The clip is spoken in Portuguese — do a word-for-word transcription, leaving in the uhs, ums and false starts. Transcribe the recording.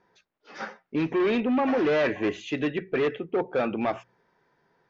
incluindo uma mulher vestida de preto tocando uma